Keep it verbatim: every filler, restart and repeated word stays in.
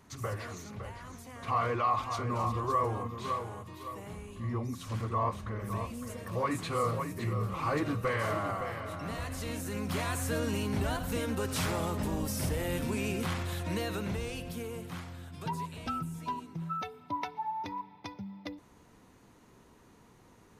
Special. Teil achtzehn on the road. Die Jungs von der Dorfgang. Heute in Heidelberg. Matches and gasoline, nothing but trouble. Said we never make it, but you ain't seen.